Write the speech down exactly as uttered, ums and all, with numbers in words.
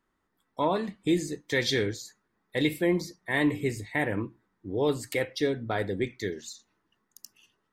All his treasures, elephants and his harem was captured by the victors.